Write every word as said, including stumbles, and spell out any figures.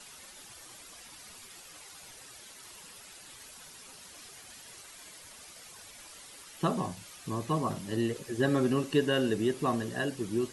طبعا، ما طبعا اللي زي ما بنقول كده اللي بيطلع من القلب بيوصل